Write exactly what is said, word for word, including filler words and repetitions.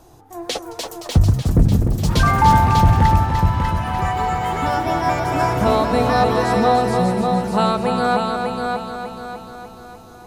Coming up is motion, coming up.